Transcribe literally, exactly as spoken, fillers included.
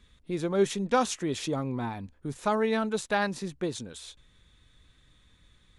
He's a most industrious young man who thoroughly understands his business.